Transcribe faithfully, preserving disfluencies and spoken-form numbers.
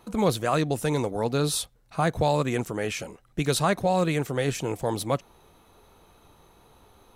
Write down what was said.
What the most valuable thing in the world is? High quality information. Because high quality information informs much